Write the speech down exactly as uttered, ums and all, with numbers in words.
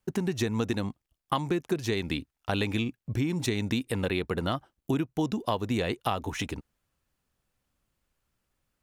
അദ്ദേഹത്തിന്റെ ജന്മദിനം അംബേദ്കർ ജയന്തി അല്ലെങ്കിൽ ഭീം ജയന്തി എന്നറിയപ്പെടുന്ന ഒരു പൊതു അവധിയായി ആഘോഷിക്കുന്നു.